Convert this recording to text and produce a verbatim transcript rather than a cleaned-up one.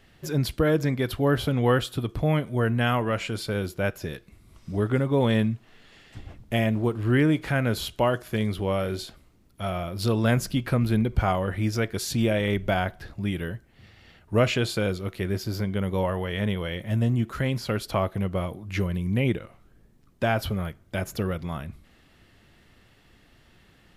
and spreads and gets worse and worse to the point where now Russia says, that's it. We're going to go in. And what really kind of sparked things was uh, Zelensky comes into power. He's like a C I A-backed leader. Russia says, okay, this isn't going to go our way anyway. And then Ukraine starts talking about joining NATO. That's when they're like, that's the red line.